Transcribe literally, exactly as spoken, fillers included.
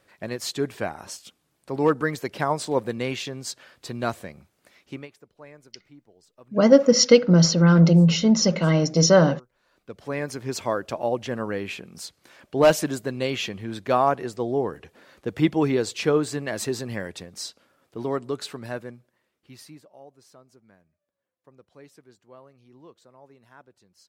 and it stood fast. The Lord brings the counsel of the nations to nothing. He makes the plans of the peoples of whether the stigma surrounding Shinsekai is deserved. The plans of his heart to all generations. Blessed is the nation whose God is the Lord, the people he has chosen as his inheritance. The Lord looks from heaven. He sees all the sons of men. From the place of his dwelling, he looks on all the inhabitants